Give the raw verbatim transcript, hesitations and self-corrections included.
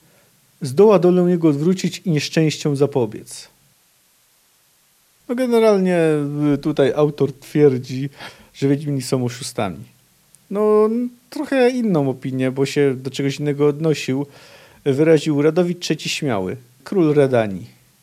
zdoła dolę jego odwrócić i nieszczęściom zapobiec. No generalnie tutaj autor twierdzi, że Wiedźmini są oszustami. No trochę inną opinię, bo się do czegoś innego odnosił, wyraził Radowid trzeci Śmiały, król Redanii.